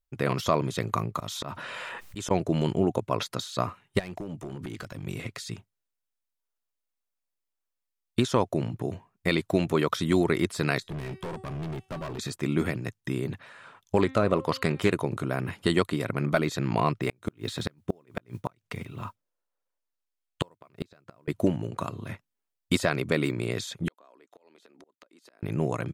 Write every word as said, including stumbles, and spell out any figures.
teon Salmisen kankaassa, ison kummun ulkopalstassa jäin kumpuun viikaten mieheksi. Iso kumpu, eli kumpu, joksi juuri itsenäistyneen torpan nimi tavallisesti lyhennettiin, oli Taivalkosken kirkonkylän ja Jokijärven välisen maantien kyljessä sen puolivälin paikkeilla. Torpan isäntä oli Kummunkalle, isäni velimies, joka oli kolmisen vuotta isäni nuorempi.